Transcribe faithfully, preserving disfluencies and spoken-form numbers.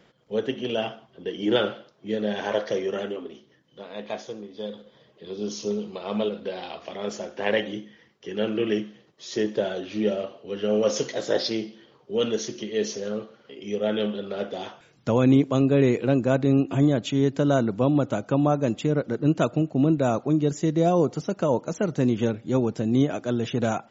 watakila da Iran yana harkar uranium ne don ai kasar Niger yanzu sun mu'amala da Faransa ta rage kenan dole sai ta juya wajen wasu ƙasashe wanda suke iya sayan uranium din nata. Ta wani bangare rangadin hanya ce ta laluban matakan magance raɗaɗin takunkumin da ƙungiyar sai da yawo ta saka wa ƙasar ta Nijar yau watanni akalla shida.